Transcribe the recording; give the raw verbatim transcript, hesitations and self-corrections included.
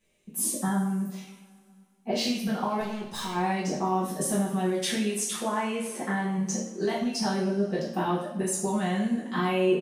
It's, um, she's been already part of some of my retreats twice, and let me tell you a little bit about this woman. I